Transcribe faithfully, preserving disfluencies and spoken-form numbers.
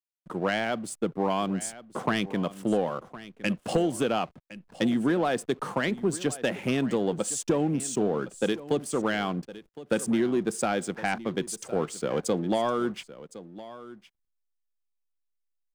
grabs the bronze grabs crank the bronze in the floor in and the pulls floor, it up. And, pulls and you realize the crank was just the handle of a stone sword that it flips around that's nearly the size of half of its torso. It's a large, it's a large